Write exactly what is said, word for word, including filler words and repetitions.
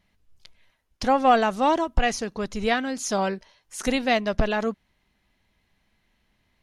Trovò lavoro presso il quotidiano El Sol, scrivendo per la rubrica